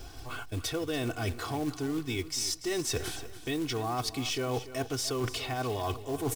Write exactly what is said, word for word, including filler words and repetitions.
Until then, I combed through the extensive Ben Joravsky Show episode catalog over